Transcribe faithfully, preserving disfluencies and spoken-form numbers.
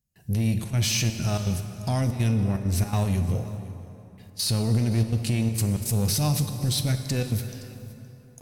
the question of, are the unborn valuable? So we're going to be looking from a philosophical perspective,